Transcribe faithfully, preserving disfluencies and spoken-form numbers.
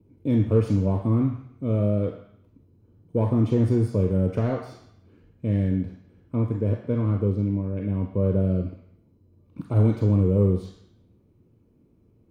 in-person walk-on uh, walk-on chances, like uh, tryouts, and I don't think they they don't have those anymore right now. But uh, I went to one of those.